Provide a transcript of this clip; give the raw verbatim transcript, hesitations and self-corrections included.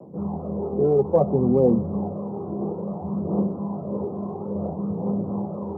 No fucking way.